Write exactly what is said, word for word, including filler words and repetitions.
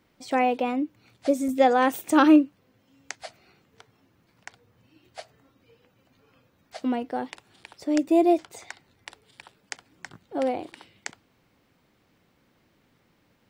Let's try again. This is the last time. Oh my god. So I did it. Okay.